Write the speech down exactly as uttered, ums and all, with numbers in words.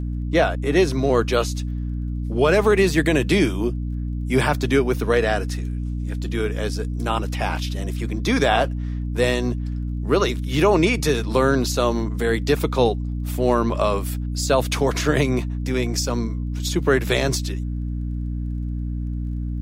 yeah, it is more just whatever it is you're going to do, you have to do it with the right attitude. You have to do it as non-attached. And if you can do that, then really you don't need to learn some very difficult form of self-torturing, doing some super advanced